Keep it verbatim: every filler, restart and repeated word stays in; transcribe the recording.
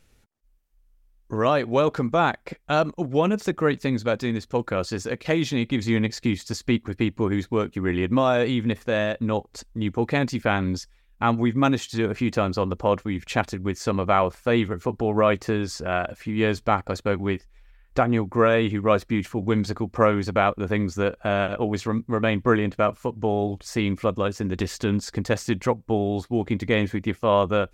Right, welcome back. Um, one of the great things about doing this podcast is occasionally it gives you an excuse to speak with people whose work you really admire, even if they're not Newport County fans. And we've managed to do it a few times on the pod. We've chatted with some of our favourite football writers. Uh, a few years back, I spoke with Daniel Gray, who writes beautiful, whimsical prose about the things that uh, always re- remain brilliant about football, seeing floodlights in the distance, contested drop balls, walking to games with your father,